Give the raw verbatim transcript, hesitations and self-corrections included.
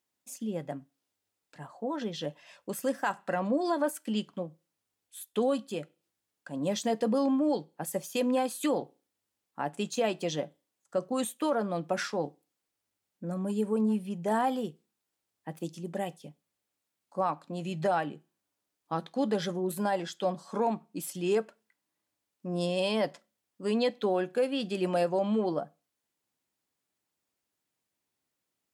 следом. Прохожий же, услыхав про мула, воскликнул: «Стойте! Конечно, это был мул, а совсем не осел. Отвечайте же, в какую сторону он пошел?» «Но мы его не видали», — ответили братья. «Как не видали? Откуда же вы узнали, что он хром и слеп?» «Нет, вы не только видели моего мула,